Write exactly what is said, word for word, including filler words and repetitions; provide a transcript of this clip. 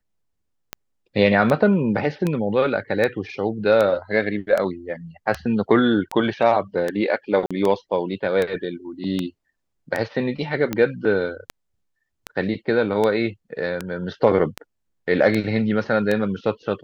يعني عامة بحس إن موضوع الأكلات والشعوب ده حاجة غريبة قوي. يعني حاسس إن كل كل شعب ليه أكلة وليه وصفة وليه توابل وليه. بحس إن دي حاجة بجد تخليك كده اللي هو إيه، آه، م- مستغرب. الأكل الهندي مثلا دايما مشطشط